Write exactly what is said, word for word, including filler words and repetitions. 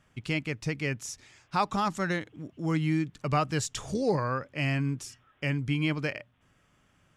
You can't get tickets. How confident were you about this tour and and being able to